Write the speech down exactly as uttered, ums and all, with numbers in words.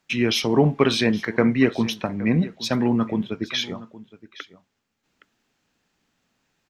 sobre un present que canvia constantment sembla una contradicció.